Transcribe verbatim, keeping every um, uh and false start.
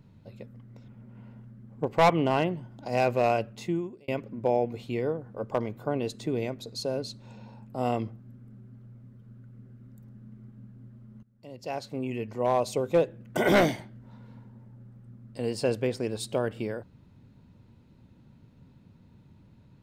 like it. For problem nine, I have a two amp bulb here, or pardon me, current is two amps, it says. Um, and it's asking you to draw a circuit. And it says basically to start here.